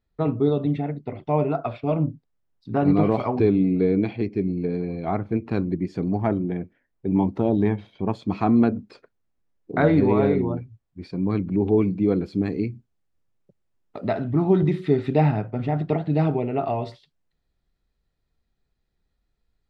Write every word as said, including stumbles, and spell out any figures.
البيضه دي مش عارف انت رحتها ولا لا في شرم، بس ده دي انا تحفه رحت قوي. ال- ناحيه ال- عارف انت اللي بيسموها ال- المنطقه اللي هي في راس محمد، اللي ايوه هي ايوه. ال- بيسموها البلو هول دي ولا اسمها ايه؟ ده البلو هول دي في في دهب، أنا مش عارف انت رحت دهب ولا لا اصلا.